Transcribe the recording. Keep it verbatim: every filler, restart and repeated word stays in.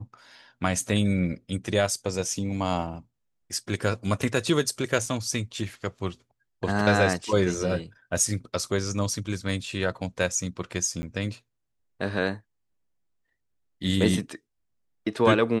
mas tem, entre aspas, assim, uma explica... uma tentativa de explicação científica por, por trás das Ah, te coisas. a- entendi. Assim, as coisas não simplesmente acontecem porque sim, entende? Aham. Mas e E tu, e tu olha algum